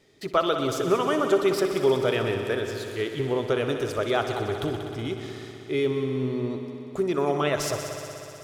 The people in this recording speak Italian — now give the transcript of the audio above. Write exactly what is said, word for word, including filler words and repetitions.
Si parla di insetti. Non ho mai mangiato insetti volontariamente, nel senso che involontariamente svariati come tutti, e, quindi non ho mai assaggiato.